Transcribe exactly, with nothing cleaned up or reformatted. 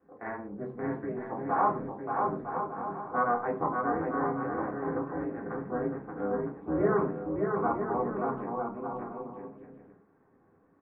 And this ministry is for thousands, thousands, thousands. Uh, I talk very, very carefully and very clearly about the role of agents.